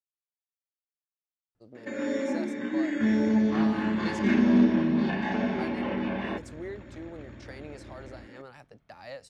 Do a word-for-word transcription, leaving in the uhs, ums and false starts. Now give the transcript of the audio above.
Maybe excessive, but um, basically, I didn't, it's weird too when you're training as hard as I am and I have to diet,